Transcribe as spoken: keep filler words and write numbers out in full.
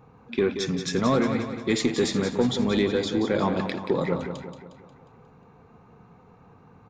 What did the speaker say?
Kirjutasime stsenaariumi ja esitasime Komsomolile suure ametliku arve.